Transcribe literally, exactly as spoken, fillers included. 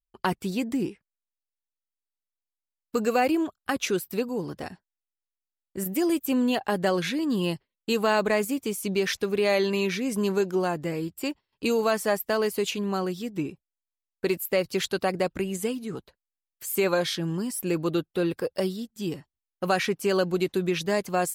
от еды. Поговорим о чувстве голода. Сделайте мне одолжение и вообразите себе, что в реальной жизни вы голодаете, и у вас осталось очень мало еды. Представьте, что тогда произойдет. Все ваши мысли будут только о еде. Ваше тело будет убеждать вас